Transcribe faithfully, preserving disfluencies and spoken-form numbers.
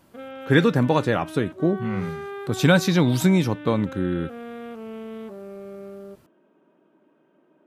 그래도 덴버가 제일 앞서 있고 음. 또 지난 시즌 우승이 줬던 그